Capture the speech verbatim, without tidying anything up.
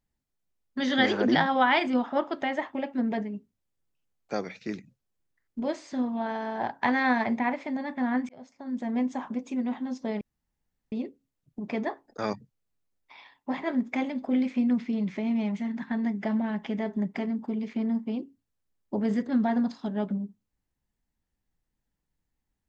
مش مش غريب، لا غريب؟ هو عادي، هو حوار كنت عايزه احكي لك من بدري. طب احكي لي. بص هو، انا انت عارف ان انا كان عندي اصلا زمان صاحبتي من واحنا صغيرين وكده، اه. واحنا بنتكلم كل فين وفين، فاهم يعني؟ مثلا دخلنا الجامعه كده بنتكلم كل فين وفين، وبالذات من بعد ما اتخرجنا.